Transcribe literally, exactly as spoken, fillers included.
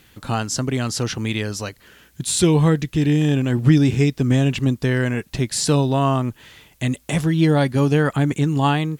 Con, somebody on social media is like, it's so hard to get in and I really hate the management there and it takes so long. And every year I go there, I'm in line